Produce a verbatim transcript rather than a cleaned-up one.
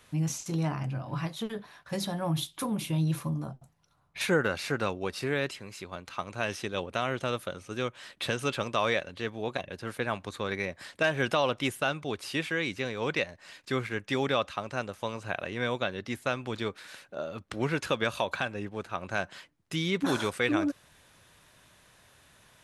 那个系列来着，我还是很喜欢这种重悬疑风的。是的，是的，我其实也挺喜欢《唐探》系列，我当时他的粉丝，就是陈思诚导演的这部，我感觉就是非常不错的一个电影。但是到了第三部，其实已经有点就是丢掉《唐探》的风采了，因为我感觉第三部就，呃，不是特别好看的一部《唐探》，第一部就非常